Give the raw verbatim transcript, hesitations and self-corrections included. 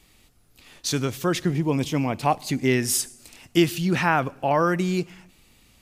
So the first group of people in this room I want to talk to is if you have already